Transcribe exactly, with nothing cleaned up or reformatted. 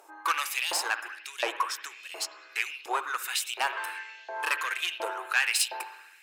Conocerás la cultura y costumbres de un pueblo fascinante, recorriendo lugares increíbles.